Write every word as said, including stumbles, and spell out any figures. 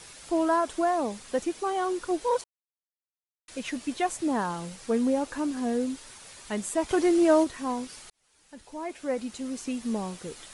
fall out well that if my uncle was, it should be just now, when we are come home, and settled in the old house, and quite ready to receive Margaret.